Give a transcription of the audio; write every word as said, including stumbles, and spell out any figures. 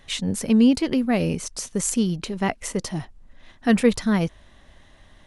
immediately raised the siege of Exeter and retired.